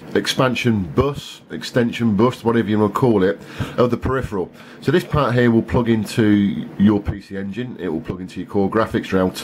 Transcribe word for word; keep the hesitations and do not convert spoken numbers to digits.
expansion bus, extension bus, whatever you want to call it, of the peripheral. So this part here will plug into your P C Engine, it will plug into your core graphics, your L